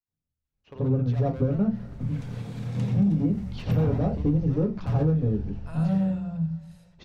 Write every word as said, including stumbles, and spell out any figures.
soruların cevaplarını şimdi şurada elimizde kalem verebiliriz.